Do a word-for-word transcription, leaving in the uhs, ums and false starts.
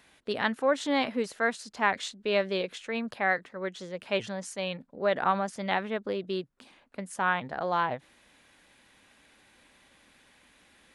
The unfortunate whose first attack should be of the extreme character which is occasionally seen would almost inevitably be consigned alive.